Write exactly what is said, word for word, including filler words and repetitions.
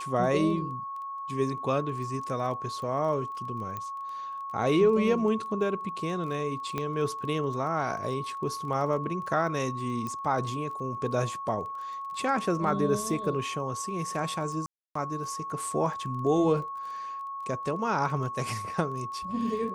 gente vai, Entendi. de vez em quando, visita lá o pessoal e tudo mais. Aí eu ia Entendi. muito quando eu era pequeno, né? E tinha meus primos lá, a gente costumava brincar, né? De espadinha com um pedaço de pau. A gente acha as madeiras secas no Hum, chão assim, aí você acha às vezes uma madeira seca forte, boa, sei. que é até uma arma, tecnicamente. Meu